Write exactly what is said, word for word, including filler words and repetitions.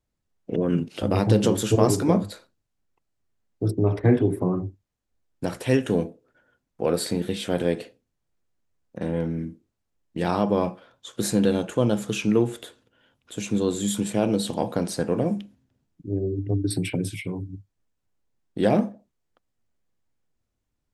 Und, aber hat der Job so Spaß gemacht? Mussten nach Teltow fahren. Nach Teltow. Boah, das klingt richtig weit weg. Ähm, ja, aber so ein bisschen in der Natur, in der frischen Luft, zwischen so süßen Pferden ist doch auch ganz nett, oder? Ja, noch ein bisschen Scheiße schauen. Ja?